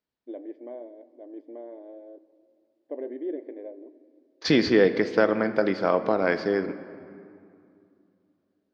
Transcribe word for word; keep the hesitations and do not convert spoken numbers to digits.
la misma, la misma sobrevivir en general, ¿no? Sí, sí, hay que estar mentalizado para ese